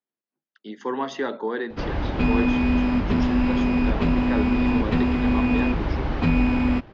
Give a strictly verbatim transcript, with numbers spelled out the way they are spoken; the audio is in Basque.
Informazioa koherentziaz, zuzentasun gramatikal minimo batekin eman behar duzu.